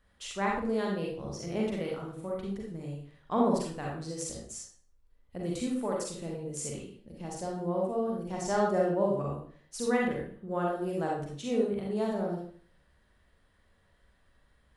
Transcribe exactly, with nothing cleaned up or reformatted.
rapidly on Naples and entered it on the fourteenth of May, almost without resistance. And the two forts defending the city, the Castel Nuovo and the Castel del Uovo, surrendered, one on the eleventh of June and the other on the